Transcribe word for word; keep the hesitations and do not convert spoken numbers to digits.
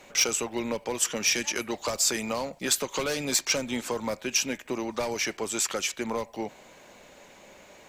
przez ogólnopolską sieć edukacyjną. Jest to kolejny sprzęt informatyczny, który udało się pozyskać w tym roku